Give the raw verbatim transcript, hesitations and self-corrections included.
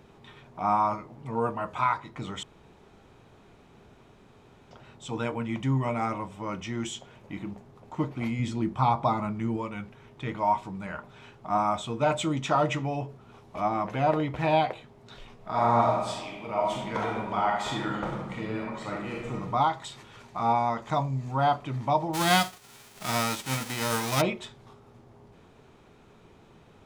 uh, or in my pocket, because they're so that when you do run out of uh, juice, you can quickly, easily pop on a new one and take off from there. Uh, so that's a rechargeable uh, battery pack. Uh, let's see what else we got in the box here. Okay, that looks like it for the box. Uh, come wrapped in bubble wrap. Uh, it's going to be our light.